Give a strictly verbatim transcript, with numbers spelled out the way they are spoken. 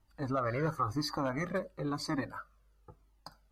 Es la avenida Francisco de Aguirre en La Serena.